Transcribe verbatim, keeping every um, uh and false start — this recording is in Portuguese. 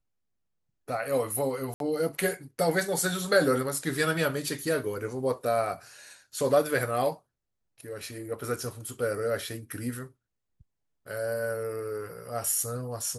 Tá, eu vou, eu vou. É porque talvez não sejam os melhores, mas o que vinha na minha mente aqui agora. Eu vou botar Soldado Invernal, que eu achei, apesar de ser um filme de super-herói, eu achei incrível. É, ação, ação.